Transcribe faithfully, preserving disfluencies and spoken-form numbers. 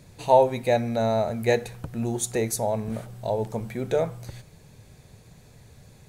how we can uh, get BlueStacks on our computer.